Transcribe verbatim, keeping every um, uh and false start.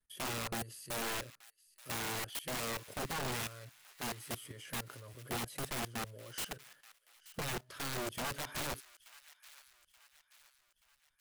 需要一些呃需要互动啊的一些学生可能会比较倾向于这种模式。那他我觉得他还有